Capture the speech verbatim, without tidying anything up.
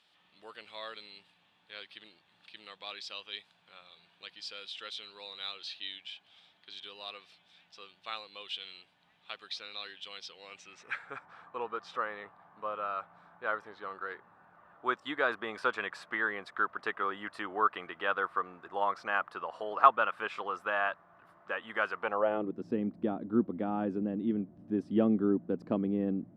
working hard and yeah, keeping keeping our bodies healthy. Um, like you said, stretching and rolling out is huge because you do a lot of it's a violent motion and hyperextending all your joints at once is a little bit straining. But uh, yeah, everything's going great. With you guys being such an experienced group, particularly you two working together from the long snap to the hold, how beneficial is that, that you guys have been around with the same group of guys, and then even this young group that's coming in